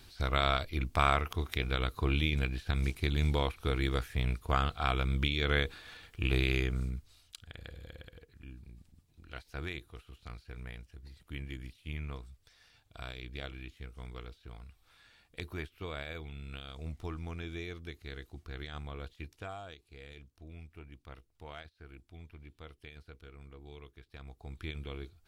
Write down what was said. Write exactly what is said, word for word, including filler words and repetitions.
sarà il parco che dalla collina di San Michele in Bosco arriva fin qua a lambire le, eh, la Staveco sostanzialmente, quindi vicino ai viali di circonvallazione. E questo è un, un polmone verde che recuperiamo alla città e che è il punto di par- può essere il punto di partenza per un lavoro che stiamo compiendo alle,